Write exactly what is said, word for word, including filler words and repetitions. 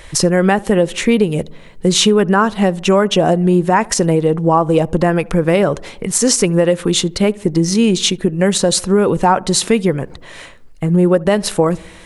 in her method of treating it, then she would not have Georgia and me vaccinated while the epidemic prevailed, insisting that if we should take the disease, she could nurse us through it without disfigurement, and we would thenceforth